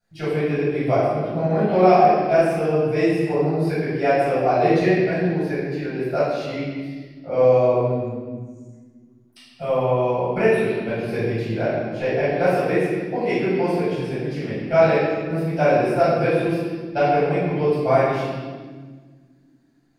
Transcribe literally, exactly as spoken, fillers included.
Ce ofertă de privat. Pentru că în momentul ăla ai putea să vezi formându-se pe piață alegeri pentru serviciile de stat și uh, uh, prețuri pentru serviciile alea. Și ai, ai putea să vezi, ok, cât costă niște servicii medicale în spitale de stat versus dacă rămâi cu toți banii și